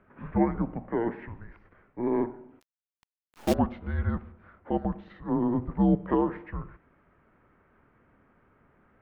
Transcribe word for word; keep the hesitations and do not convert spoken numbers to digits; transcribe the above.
enjoying your pasture. Uh, how much native, how much uh, developed pasture.